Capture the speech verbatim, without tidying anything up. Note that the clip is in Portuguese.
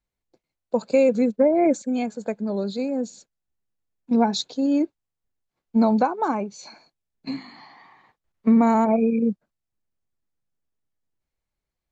Porque viver sem essas tecnologias, eu acho que não dá mais. Mas